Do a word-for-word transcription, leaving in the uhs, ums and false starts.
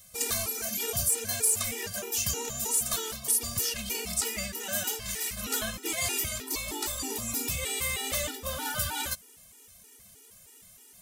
Прольется рассветом чувства, услышали тебя на берегу.